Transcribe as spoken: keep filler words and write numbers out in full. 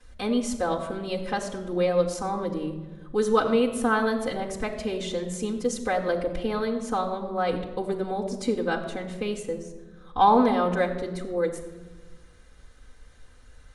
Any spell from the accustomed wail of psalmody was what made silence and expectation seem to spread like a paling, solemn light over the multitude of upturned faces, all now directed towards